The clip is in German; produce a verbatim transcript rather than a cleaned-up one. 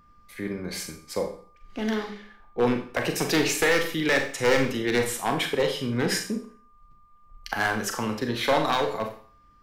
führen müssen. So. Genau. Und da gibt es natürlich sehr viele Themen, die wir jetzt ansprechen müssten. Ähm, es kommt natürlich schon auch auf